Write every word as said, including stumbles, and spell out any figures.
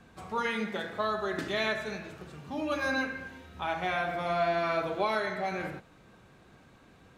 Spring, got carburetor gas in it, just put some coolant in it. I have uh, the wiring kind of